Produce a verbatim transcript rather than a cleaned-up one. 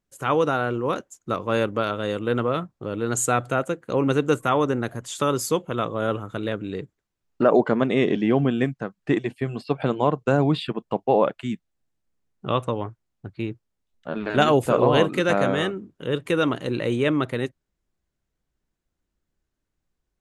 تتعود على الوقت، لا غير بقى، غير لنا بقى، غير لنا الساعة بتاعتك أول ما تبدأ تتعود إنك هتشتغل الصبح، لا غيرها خليها بالليل. لا وكمان ايه، اليوم اللي انت بتقلب فيه من الصبح للنهار ده وش بتطبقه اكيد. اه طبعا، أكيد. لان لا انت وف... اه وغير انت كده كمان، غير كده ما... الأيام ما كانت